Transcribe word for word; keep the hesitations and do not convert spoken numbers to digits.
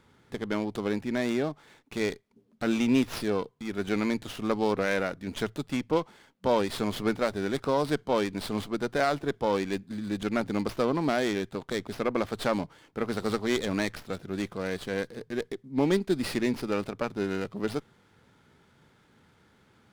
che abbiamo avuto Valentina e io, che all'inizio il ragionamento sul lavoro era di un certo tipo, poi sono subentrate delle cose, poi ne sono subentrate altre, poi le, le giornate non bastavano mai, e ho detto ok, questa roba la facciamo, però questa cosa qui è un extra, te lo dico, eh, cioè, è, è, è momento di silenzio dall'altra parte della conversazione.